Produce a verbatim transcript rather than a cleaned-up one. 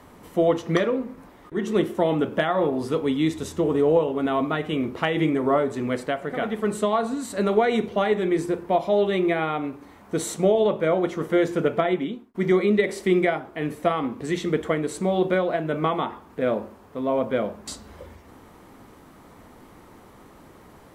forged metal, originally from the barrels that we used to store the oil when they were making, paving the roads in West Africa. A couple of different sizes, and the way you play them is that by holding um, the smaller bell, which refers to the baby, with your index finger and thumb positioned between the smaller bell and the mama bell, the lower bell.